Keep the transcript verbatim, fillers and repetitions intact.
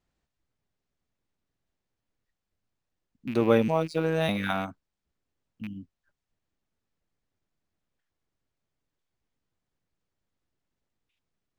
Dubai mall चले जाएंगे, हाँ। हम्म।